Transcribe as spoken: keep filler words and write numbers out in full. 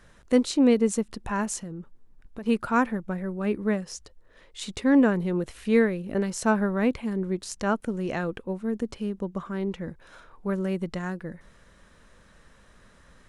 Then she made as if to pass him, but he caught her by her white wrist. She turned on him with fury, and I saw her right hand reach stealthily out over the table behind her, where lay the dagger.